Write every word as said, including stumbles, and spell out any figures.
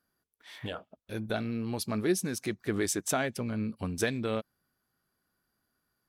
Ja. Dann muss man wissen, es gibt gewisse Zeitungen und Sender,